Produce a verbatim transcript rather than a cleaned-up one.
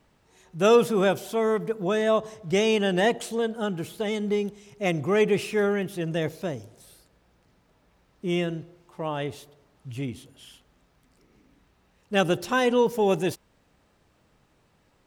Those who have served well gain an excellent understanding and great assurance in their faith in Christ Jesus. Now, the title for this